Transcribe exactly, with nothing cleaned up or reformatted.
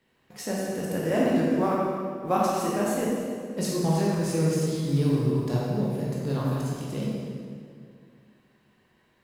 accès à cet test A D N et de pouvoir voir ce qui s'est passé. Est-ce que vous pensez que c'est aussi lié au tabou en fait de l'infertilité?